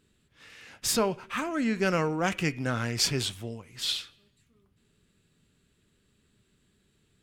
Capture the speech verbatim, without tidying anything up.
So how are you going to recognize his voice?